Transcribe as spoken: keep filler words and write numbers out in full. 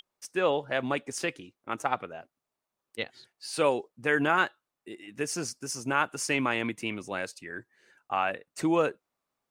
still have Mike Gesicki on top of that. Yes. So they're not. This is this is not the same Miami team as last year. Uh, Tua